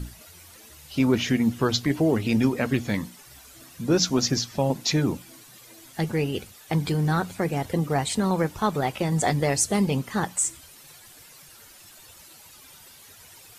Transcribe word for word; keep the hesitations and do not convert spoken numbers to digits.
He was shooting first before he knew everything. This was his fault too. Agreed, and do not forget congressional Republicans and their spending cuts.